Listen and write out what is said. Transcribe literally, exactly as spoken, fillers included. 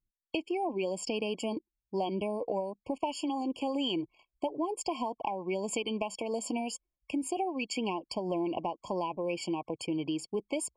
If you're a real estate agent, lender, or professional in Killeen that wants to help our real estate investor listeners, consider reaching out to learn about collaboration opportunities with this